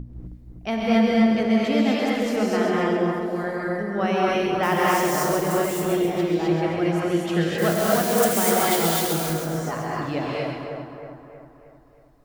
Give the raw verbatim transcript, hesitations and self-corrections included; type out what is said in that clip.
And then energía nutricional, or why that is what is the energy like and what is nature? What, what, what is my life of that? Yeah.